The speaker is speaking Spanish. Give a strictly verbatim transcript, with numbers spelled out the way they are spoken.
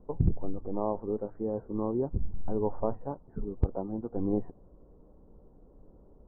Cuando quemaba fotografías de su novia, algo falla y su departamento termina